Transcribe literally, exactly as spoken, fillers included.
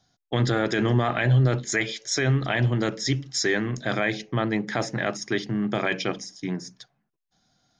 Unter der Nummer einhundertsechzehn einhundertsiebzehn erreicht man den kassenärztlichen Bereitschaftsdienst.